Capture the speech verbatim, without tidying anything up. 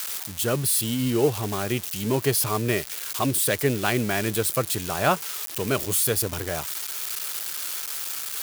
جب سی ای او ہماری ٹیموں کے سامنے ہم سیکنڈ لائن مینیجرز پر چلایا تو میں غصے سے بھر گیا۔